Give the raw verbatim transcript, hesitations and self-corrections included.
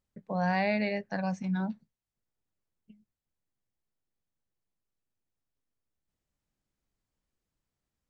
Tipo de aire, algo así, ¿no?